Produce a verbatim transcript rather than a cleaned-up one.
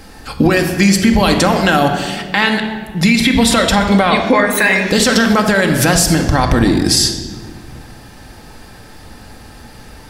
with these people I don't know, and these people start talking about... You poor thing. They start talking about their investment properties.